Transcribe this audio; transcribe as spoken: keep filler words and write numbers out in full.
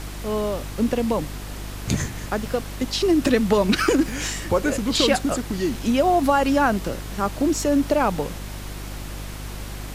uh, întrebăm. Adică pe cine întrebăm? Poate să duci o discuție cu ei. E o variantă. Acum se întreabă.